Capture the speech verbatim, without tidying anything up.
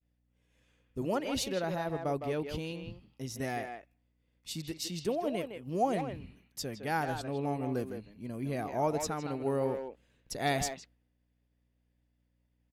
The one issue that I have about Gayle King is that she's she's doing it one to a guy that's no longer living. You know, he had all the time in the world to ask